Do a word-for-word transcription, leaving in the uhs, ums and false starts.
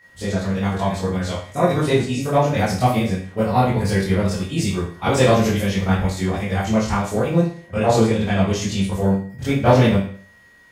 Stage that's where they now talking scored winner. So it's not like the group stage was easy for Belgium. They had some tough games and what a lot of people consider to be a relatively easy group. I would say Belgium should be finishing with nine points too. I think they have too much talent for England, but it also is going to depend on which two teams perform between Belgium and England.